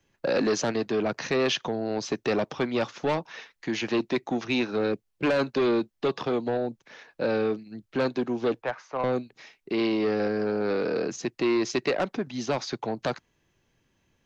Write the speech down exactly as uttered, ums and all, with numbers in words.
euh, les années de la crèche, quand c'était la première fois que je vais découvrir euh, plein de d'autres mondes, euh, plein de nouvelles personnes, et euh, c'était c'était un peu bizarre ce contact.